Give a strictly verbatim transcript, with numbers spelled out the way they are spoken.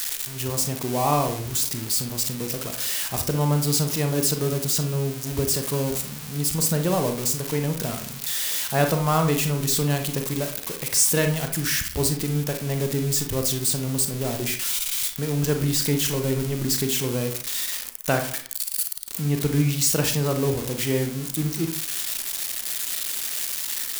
že vlastně jako wow, hustý, jsem vlastně byl takhle. A v ten moment, co jsem v té Americe byl, tak to se mnou vůbec jako nic moc nedělalo, byl jsem takový neutrální. A já tam mám většinou, když jsou nějaký takovýhle jako extrémně, ať už pozitivní, tak negativní situace, že to se mnou moc nedělá. Když mi umře blízký člověk, hodně blízký člověk, tak mě to dojíždí strašně za dlouho, takže i, i,